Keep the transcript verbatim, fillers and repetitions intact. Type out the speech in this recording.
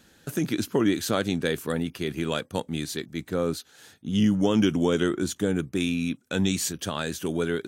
I think it was probably an exciting day for any kid who liked pop music because you wondered whether it was going to be anesthetized or whether it